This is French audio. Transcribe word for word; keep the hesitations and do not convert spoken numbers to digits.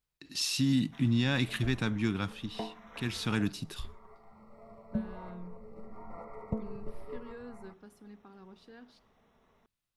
Si une I A écrivait ta biographie, quel serait le titre? euh, Une furieuse passionnée par la recherche